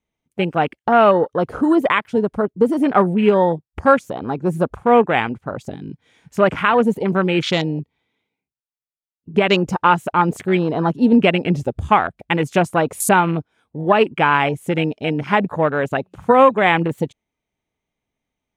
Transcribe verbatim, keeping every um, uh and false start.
think like, oh, like who is actually the person? This isn't a real person. Like this is a programmed person. So like, how is this information getting to us on screen and like even getting into the park? And it's just like some white guy sitting in headquarters, like programmed to such